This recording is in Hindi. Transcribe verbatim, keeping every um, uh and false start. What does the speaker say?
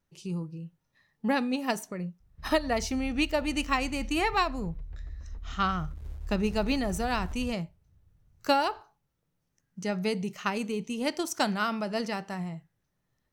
देखी होगी। ब्रह्मी हंस पड़ी। लक्ष्मी भी कभी दिखाई देती है बाबू? हाँ, कभी कभी नजर आती है। कब? जब वे दिखाई देती है तो उसका नाम बदल जाता है।